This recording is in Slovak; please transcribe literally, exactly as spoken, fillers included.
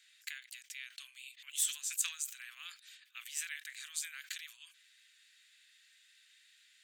kde tie domy, oni sú vlastne celé z dreva a vyzerajú tak hrozne nakrivo.